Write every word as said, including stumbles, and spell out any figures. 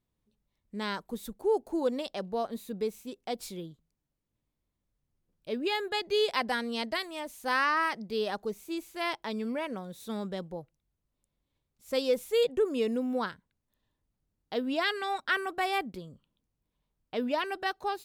Na kusukuukuu ne ɛbɔ nso bɛsi akyire yi. Ewiem bɛdi adanneadanneɛ saa de akɔsi sɛ anwummerɛ nnɔnson bɛbɔ. Sɛ yɛsi dumienu mu a, awia no ano bɛyɛ den. Awia no bɛkɔ